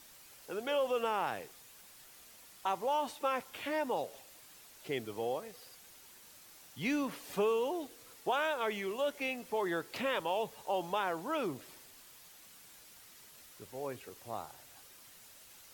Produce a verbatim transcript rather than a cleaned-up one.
In the middle of the night, I've lost my camel, came the voice. You fool, why are you looking for your camel on my roof? The voice replied,